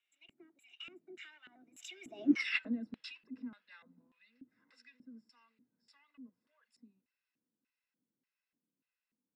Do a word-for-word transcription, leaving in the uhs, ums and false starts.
Anniston, Colorado this Tuesday. And as we keep the countdown moving, let's get into the song, song number fourteen.